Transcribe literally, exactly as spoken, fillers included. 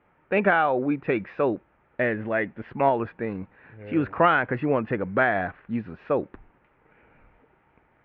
think how we take soap as like the smallest thing. Yeah. She was crying because she wanted to take a bath using soap.